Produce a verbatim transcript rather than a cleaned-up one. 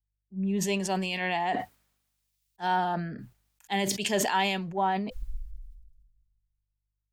musings on the internet. Um, and it's because I am one